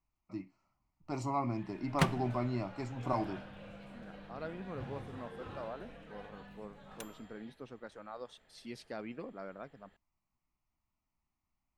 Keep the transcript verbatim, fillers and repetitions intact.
a ti, personalmente, y para tu compañía, que es un fraude? Mira, ahora mismo le puedo hacer una oferta, ¿vale? Por, por, por los imprevistos ocasionados, si es que ha habido, la verdad, que tampoco